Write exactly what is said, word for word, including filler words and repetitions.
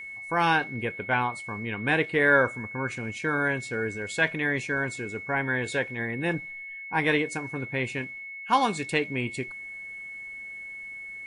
front and get the balance from, you know, Medicare or from a commercial insurance, or is there secondary insurance, or is there primary or secondary, and then I got to get something from the patient. How long does it take me to